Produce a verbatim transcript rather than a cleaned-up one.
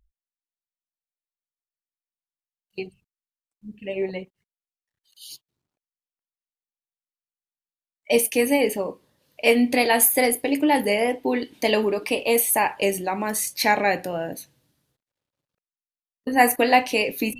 Sí, increíble. Es que es eso. Entre las tres películas de Deadpool, te lo juro que esta es la más charra de todas. O sea, es con la que